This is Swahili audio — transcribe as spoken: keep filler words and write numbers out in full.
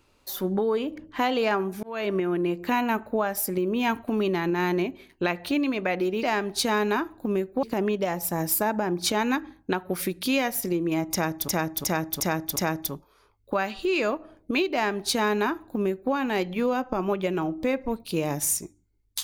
Asubuhi hali ya mvua imeonekana kuwa asilimia kumi na nane, lakini imebadilika mchana, kumekuwa mida ya saa saba mchana na kufikia asilimia tatu, tatu, tatu, tatu, tatu. Kwa hiyo mida ya mchana kumekuwa na jua pamoja na upepo kiasi.